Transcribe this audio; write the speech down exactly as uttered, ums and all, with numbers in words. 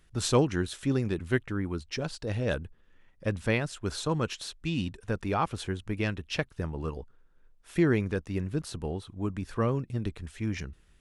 The soldiers, feeling that victory was just ahead, advanced with so much speed that the officers began to check them a little, fearing that the Invincibles would be thrown into confusion.